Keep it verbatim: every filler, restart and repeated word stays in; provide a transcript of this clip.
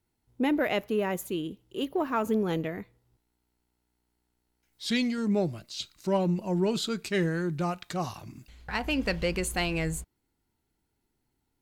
Member F D I C, Equal Housing Lender. Senior Moments from arosa care dot com. I think the biggest thing is